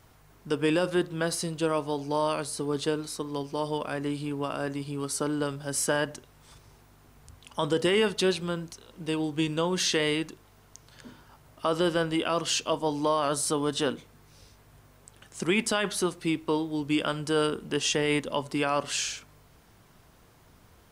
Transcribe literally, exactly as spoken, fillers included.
The beloved Messenger of Allah Azza wa Jal sallallahu alayhi wa alihi wasallam has said, on the Day of Judgment there will be no shade other than the Arsh of Allah Azza wa Jal. Three types of people will be under the shade of the Arsh.